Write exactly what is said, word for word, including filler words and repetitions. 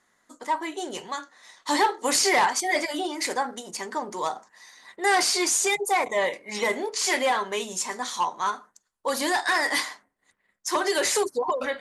不太会运营吗？好像不是啊，现在这个运营手段比以前更多了。那是现在的人质量没以前的好吗？我觉得按从这个数学或者是